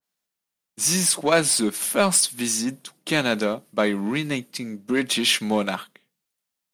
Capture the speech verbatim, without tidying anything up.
This was the first visit to Canada by a reigning British monarch.